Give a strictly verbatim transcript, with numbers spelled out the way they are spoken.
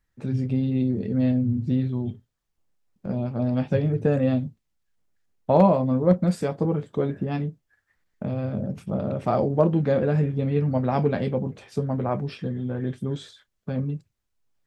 تريزيجيه، إمام، زيزو. آه، محتاجين إيه تاني يعني؟ اه انا بقول لك نفسي يعتبر الكواليتي يعني. آه ف... ف... وبرضه جا... الاهلي الجماهير هم بيلعبوا لعيبه برضه، تحس هم ما بيلعبوش لل... للفلوس، فاهمني؟